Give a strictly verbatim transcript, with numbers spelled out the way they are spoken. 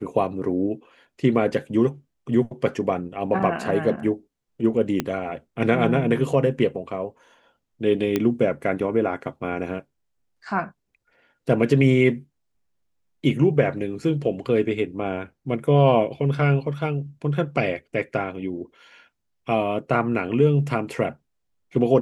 คือความรู้ที่มาจากยุคยุคปัจจุบันเอามาอ่าปรับใช้อ่ากับยุคยุคอดีตได้อันนั้อืนอันนั้นอันนั้นคือข้อได้มเปรียบของเขาในในรูปแบบการย้อนเวลากลับมานะฮะค่ะแต่มันจะมีอีกรูปแบบหนึ่งซึ่งผมเคยไปเห็นมามันก็ค่อนข้างค่อนข้างค่อนข้างแปลกแตกต่างอยู่เอ่อตามหนังเรื่อง Time Trap คือบางคน